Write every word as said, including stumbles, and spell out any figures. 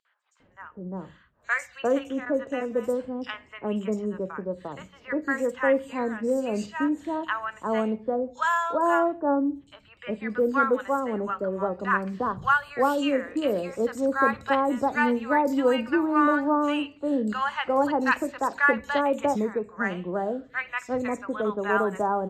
to know. First, we First, take, we care, take care of the business, and then we get to the fun. This is your first time here on C-Shop. I want to say, welcome. If you've been here before, I want to say welcome on back. While you're here, if your subscribe button is red, you are doing the wrong thing. Go ahead and click that subscribe button. Make it turn gray. Right next to there's a little bell.